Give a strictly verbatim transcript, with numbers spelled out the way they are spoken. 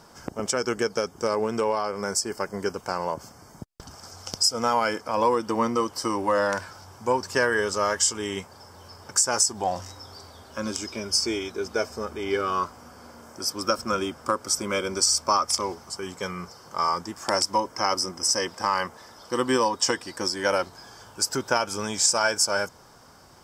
I'm going to try to get that uh, window out and then see if I can get the panel off. So now I, I lowered the window to where both carriers are actually accessible, and as you can see, there's definitely uh, this was definitely purposely made in this spot so so you can uh, depress both tabs at the same time. It's gonna be a little tricky because you gotta there's two tabs on each side, so I have